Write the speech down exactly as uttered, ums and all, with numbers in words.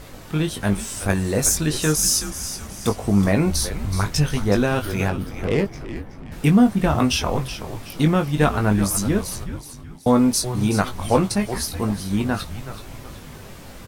ein verlässliches Dokument materieller Realität immer wieder anschaut, immer wieder analysiert und je nach Kontext und je nach